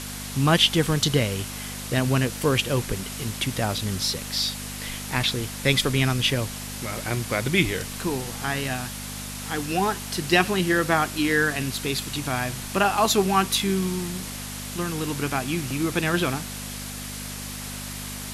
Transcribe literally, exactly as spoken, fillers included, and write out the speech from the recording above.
Much different today than when it first opened in two thousand six. Ashley, thanks for being on the show. Well, I'm glad to be here. Cool. I uh, I want to definitely hear about Ear and Space fifty-five, but I also want to learn a little bit about you. You grew up in Arizona.